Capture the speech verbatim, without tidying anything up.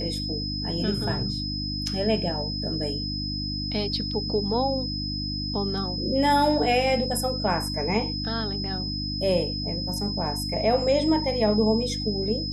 fresco. Aí ele uhum. faz. É legal também. É tipo Kumon ou não? Não, é educação clássica, né? Ah, legal. É, é educação clássica. É o mesmo material do homeschooling,